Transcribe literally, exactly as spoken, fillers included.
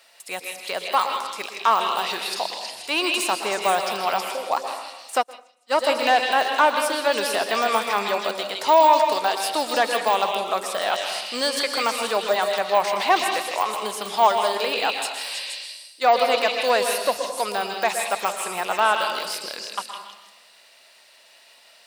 Det är ett bredband till alla hushåll. Det är inte så att det är bara till några få. Så att jag tänker när, när arbetsgivare nu säger att ja, men man kan jobba digitalt och när stora globala bolag säger att ni ska kunna få jobba egentligen var som helst ifrån, ni som har möjlighet. Ja, då tänker jag att då är Stockholm den bästa platsen i hela världen just nu. Att